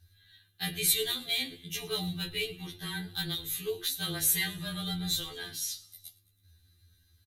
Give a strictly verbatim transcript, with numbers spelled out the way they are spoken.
Addicionalment, juga un paper important en el flux de la selva de l'Amazones.